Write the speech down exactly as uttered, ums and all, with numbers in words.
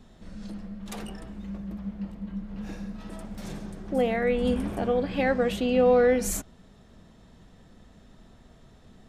Larry, that old hairbrush of yours.